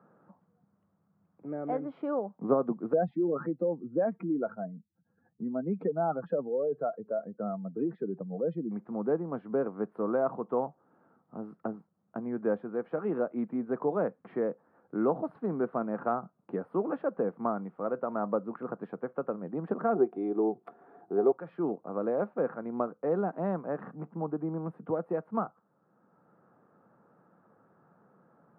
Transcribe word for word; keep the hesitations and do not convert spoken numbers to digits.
איזה שיעור? זה השיעור הכי טוב, זה הכלי לחיים. אם אני כנער עכשיו רואה את, ה, את, ה, את המדריך שלי, את המורה שלי, מתמודד עם משבר וצולח אותו, אז, אז אני יודע שזה אפשרי, ראיתי את זה קורה. כשלא חושפים בפניך, כי אסור לשתף, מה, נפרדת מהבת זוג שלך, תשתף את התלמידים שלך, זה כאילו, זה לא קשור. אבל להפך, אני מראה להם איך מתמודדים עם הסיטואציה עצמה.